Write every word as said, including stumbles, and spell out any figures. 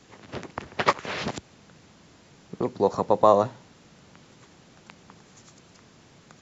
Неплохо попало.